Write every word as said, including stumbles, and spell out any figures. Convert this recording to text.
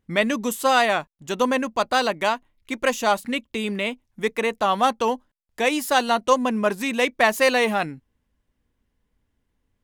ਮੈਨੂੰ ਗੁੱਸਾ ਆਇਆ ਜਦੋਂ ਮੈਨੂੰ ਪਤਾ ਲੱਗਾ ਕਿ ਪ੍ਰਸ਼ਾਸਨਿਕ ਟੀਮ ਨੇ ਵਿਕਰੇਤਾਵਾਂ ਤੋਂ ਕਈ ਸਾਲਾਂ ਤੋਂ ਮਨਮਰਜ਼ੀ ਲਈ ਪੈਸੇ ਲਏ ਹਨ।